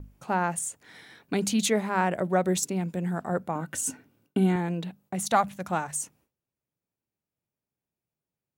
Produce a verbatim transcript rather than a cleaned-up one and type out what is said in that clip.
class, my teacher had a rubber stamp in her art box, and I stopped the class.